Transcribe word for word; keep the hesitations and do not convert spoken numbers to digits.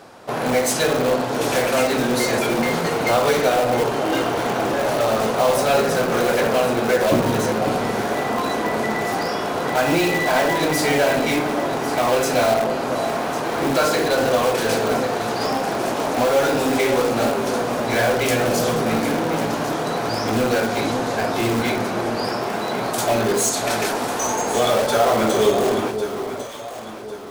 Next లెవెల్లో టెక్నాలజీని use చేస్తుంది. రాబోయే కాలంలో అవసరాలకు సరిపడిన టెక్నాలజీ ఇప్పుడే డెవలప్ చేశాము. అన్ని హ్యాండ్ ఫిల్మ్స్ చేయడానికి కావాల్సిన ఇన్ఫ్రాస్ట్రక్చర్ అంతా డెవలప్ చేస్తుంది. మరోడు ముందుకెళ్ళిపోతున్న గ్రావిటీ అనౌన్స్ కంపెనీకి వినూ గారికి అండ్ టీమ్కి ఆల్ ది బెస్ట్. చాలా మంచి రోజు.